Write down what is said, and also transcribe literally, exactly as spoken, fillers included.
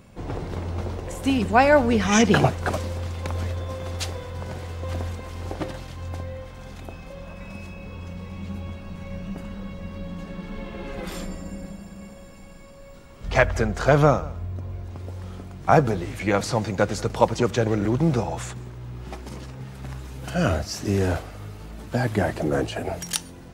Steve, why are we hiding? Come on, come on. Captain Trevor, I believe you have something that is the property of General Ludendorff. Ah, it's the uh, bad guy convention.